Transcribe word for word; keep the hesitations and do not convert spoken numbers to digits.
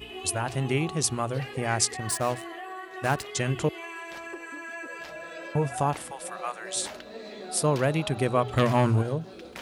Was that indeed his mother, he asked himself, that gentle, so thoughtful for others, so ready to give up her own will?